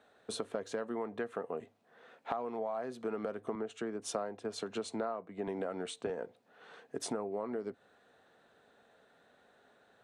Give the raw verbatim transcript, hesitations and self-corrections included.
This affects everyone differently. How and why has been a medical mystery that scientists are just now beginning to understand. It's no wonder that